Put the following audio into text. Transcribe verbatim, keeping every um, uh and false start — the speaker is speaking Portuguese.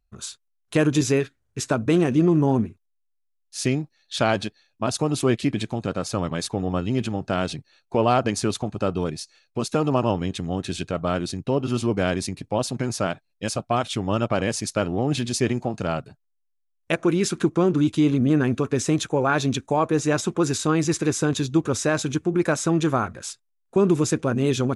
Quero dizer, está bem ali no nome. Sim, Chad, mas quando sua equipe de contratação é mais como uma linha de montagem, colada em seus computadores, postando manualmente montes de trabalhos em todos os lugares em que possam pensar, essa parte humana parece estar longe de ser encontrada. É por isso que o Panduik elimina a entorpecente colagem de cópias e as suposições estressantes do processo de publicação de vagas. Quando você planeja uma